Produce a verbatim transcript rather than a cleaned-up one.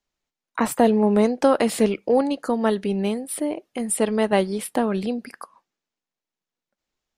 Hasta el momento es el único malvinense en ser medallista olímpico.